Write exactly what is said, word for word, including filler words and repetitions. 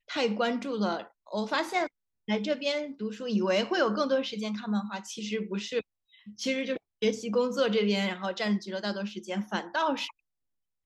太关注了。我发现来这边读书，以为会有更多时间看漫画，其实不是，其实就是学习工作这边，然后占据了大多时间，反倒是